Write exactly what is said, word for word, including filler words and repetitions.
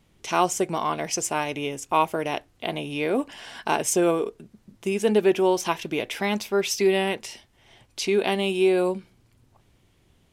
Tau Sigma Honor Society is offered at N A U. Uh, so these individuals have to be a transfer student to N A U.